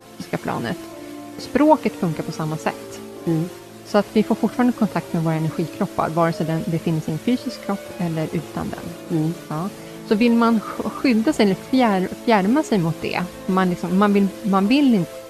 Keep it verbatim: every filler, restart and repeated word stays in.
planet. Språket funkar på samma sätt. Mm. Så att vi får fortfarande kontakt med våra energikroppar, vare sig den befinner sig i en fysisk kropp eller utan den. Mm. Ja. Så vill man skydda sig eller fjär, fjärma sig mot det, man, liksom, man, vill, man vill inte